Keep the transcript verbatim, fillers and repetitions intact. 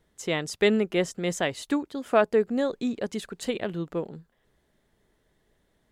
Thea er en spændende gæst med sig i studiet for at dykke ned i og diskutere lydbogen.